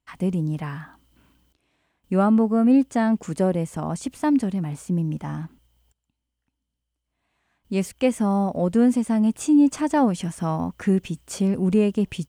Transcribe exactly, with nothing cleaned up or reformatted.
받으리니라. 요한복음 일 장 구 절에서 십삼 절의 말씀입니다. 예수께서 어두운 세상에 친히 찾아오셔서 그 빛을 우리에게 비추